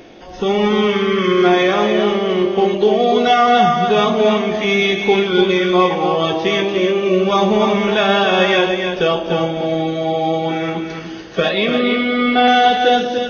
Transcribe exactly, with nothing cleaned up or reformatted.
ثم ينقضون عهدهم في كل مرة وهم لا يتقون. فإما